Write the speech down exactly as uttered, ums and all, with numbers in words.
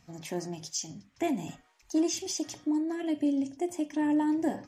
Bunu çözmek için deney gelişmiş ekipmanlarla birlikte tekrarlandı